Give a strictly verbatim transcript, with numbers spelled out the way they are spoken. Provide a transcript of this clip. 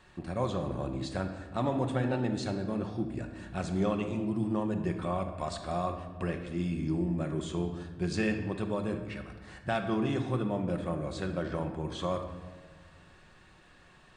تراز آنها نیستند، اما مطمئنا نویسندگان خوبی هستند. از میان این گروه نام دکارت، پاسکال، برکلی، یوم و روسو به ذهن متبادر می شود. در دوره خودمان برتراند راسل و ژان پل سارتر